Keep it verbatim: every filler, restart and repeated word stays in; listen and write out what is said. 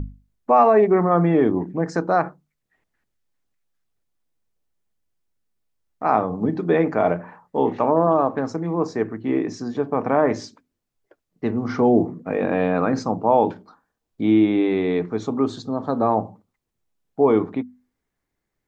Fala, Igor, meu amigo. Como é que você tá? Ah, muito bem, cara. Ô, tava pensando em você, porque esses dias para trás teve um show é, lá em São Paulo e foi sobre o System of a Down. Pô, eu fiquei.